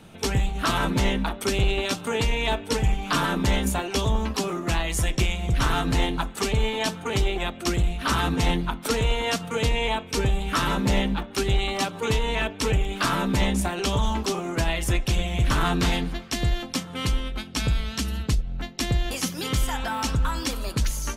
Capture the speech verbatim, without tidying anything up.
Pray, amen. I pray, I pray, I pray, amen. Salone go rise again, amen. I pray, I pray, I pray, amen. I pray, I pray, I pray, amen. I pray, I pray, I pray, amen. Salone go rise again, amen. It's Mixadon on the mix.